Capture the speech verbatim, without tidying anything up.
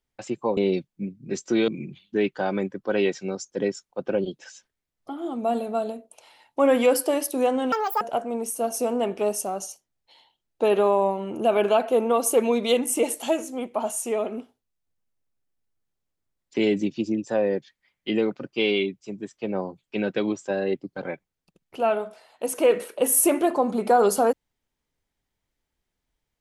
así joven. Eh, estudio dedicadamente por ahí hace unos tres, cuatro añitos. Ah, vale, vale. Bueno, yo estoy estudiando en administración de empresas, pero mm, la verdad que no sé muy bien si esta es mi pasión. Sí, es difícil saber. Y luego porque sientes que no, que no te gusta de tu carrera. Claro, es que es siempre complicado, ¿sabes?